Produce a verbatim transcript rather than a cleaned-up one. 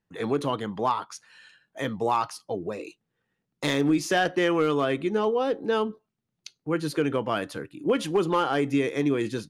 And we're talking blocks and blocks away. And we sat there and we were like, you know what? No, we're just going to go buy a turkey, which was my idea anyway. Just